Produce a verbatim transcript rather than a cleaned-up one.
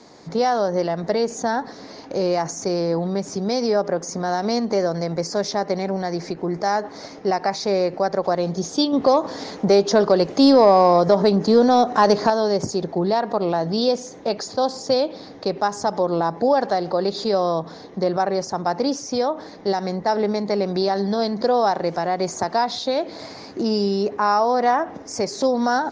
desde la empresa eh, hace un mes y medio aproximadamente, donde empezó ya a tener una dificultad la calle cuatrocientos cuarenta y cinco. De hecho, el colectivo doscientos veintiuno ha dejado de circular por la diez ex doce, que pasa por la puerta del colegio del barrio San Patricio. Lamentablemente el Envial no entró a reparar esa calle y ahora se suma